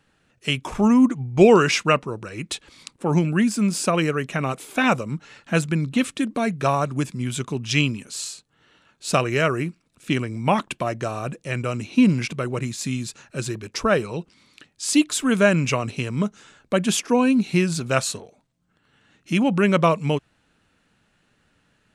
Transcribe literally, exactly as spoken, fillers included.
A crude, boorish reprobate, for whom reasons Salieri cannot fathom, has been gifted by God with musical genius. Salieri, feeling mocked by God and unhinged by what he sees as a betrayal, seeks revenge on him by destroying his vessel. He will bring about most